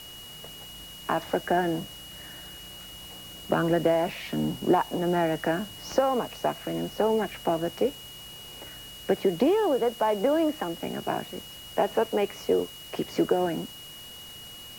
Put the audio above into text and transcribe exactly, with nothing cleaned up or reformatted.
Africa and Bangladesh and Latin America, so much suffering and so much poverty. But you deal with it by doing something about it. That's what makes you, keeps you going.